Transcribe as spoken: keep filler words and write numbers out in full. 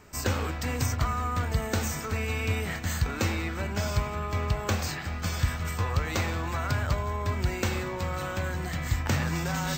So dishonestly, leave a note for you, my only one, and I